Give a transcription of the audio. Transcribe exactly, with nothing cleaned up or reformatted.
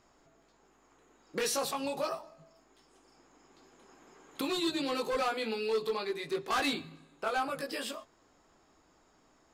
বেশ্যা সঙ্গ করো। তুমি যদি মনে করো আমি মঙ্গল তোমাকে দিতে পারি, তাহলে আমার কাছে এসো।